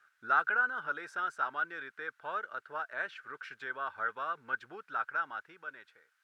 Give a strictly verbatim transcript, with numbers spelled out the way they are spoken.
લાકડાના હલેસાં સામાન્ય રીતે ફર અથવા એશ વૃક્ષ જેવા હળવા, મજબૂત લાકડામાંથી બને છે.